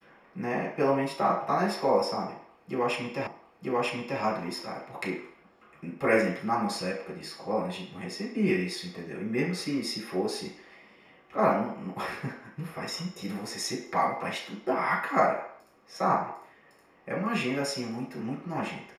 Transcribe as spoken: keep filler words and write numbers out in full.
né? Pelo menos tá, tá na escola, sabe? E eu acho muito errado. Eu acho muito errado isso, cara, porque, por exemplo, na nossa época de escola, a gente não recebia isso, entendeu? E mesmo se, se fosse, cara, não, não, não faz sentido você ser pago pra estudar, cara, sabe? É uma agenda, assim, muito, muito nojenta.